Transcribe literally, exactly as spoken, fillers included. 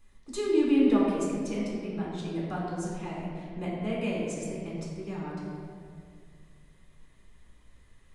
The two Nubian donkeys, contentedly munching at bundles of hay, met their gaze as they entered the yard.